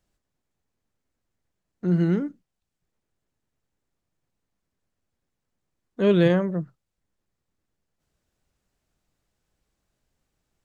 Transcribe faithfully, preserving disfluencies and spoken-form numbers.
Uhum, eu lembro.